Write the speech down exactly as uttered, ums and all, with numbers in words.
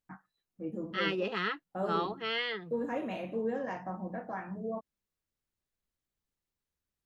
Thì thường, thường à vậy hả? Ừ, ngộ ha. Tôi thấy mẹ tôi là toàn hồi đó toàn mua